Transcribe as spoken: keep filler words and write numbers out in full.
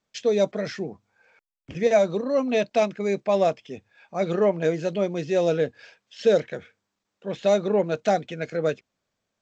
что я прошу. Две огромные танковые палатки. Огромные. Из одной мы сделали церковь. Просто огромные танки накрывать.